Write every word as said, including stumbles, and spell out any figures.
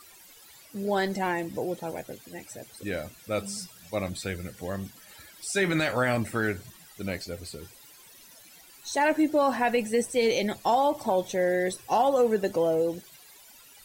one time, but we'll talk about that the next episode. Yeah, that's mm-hmm. what I'm saving it for. I'm saving that round for the next episode. Shadow people have existed in all cultures, all over the globe.